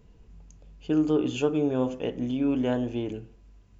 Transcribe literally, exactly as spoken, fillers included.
Hildur is dropping me off at Lew Lian Vale